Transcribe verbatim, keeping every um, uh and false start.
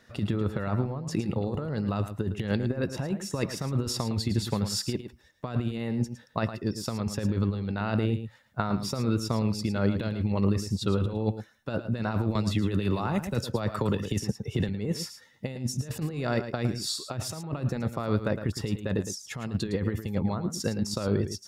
you do with her other ones in order and love the journey that it takes. Like some of the songs you just want to skip by the end, like someone said with Illuminati. Um, some of the songs, you know, you don't even want to listen to at all, but then other ones you really like. That's why I called it hit, hit and miss. And definitely I, I, I somewhat identify with that critique that it's trying to do everything at once. And so it's